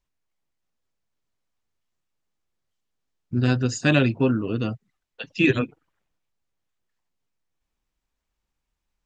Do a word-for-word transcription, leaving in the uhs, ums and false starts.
ده ده السالري كله ايه ده؟ ده كتير أوي.